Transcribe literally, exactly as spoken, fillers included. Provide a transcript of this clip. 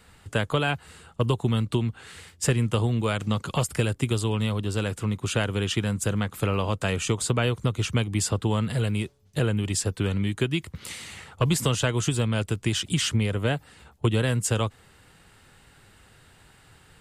alá. A dokumentum szerint a Hunguardnak azt kellett igazolnia, hogy az elektronikus árverési rendszer megfelel a hatályos jogszabályoknak, és megbízhatóan elleni, ellenőrizhetően működik. A biztonságos üzemeltetés ismérve, hogy a rendszer a